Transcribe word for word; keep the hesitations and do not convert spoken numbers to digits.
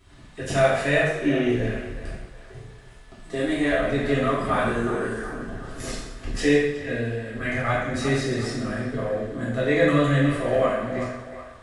Jeg tager fat i øh, denne her, og det bliver nok rettet øh, tæt. Øh, man kan rette den til til sin egen behov, men der ligger noget herinde i forvejen.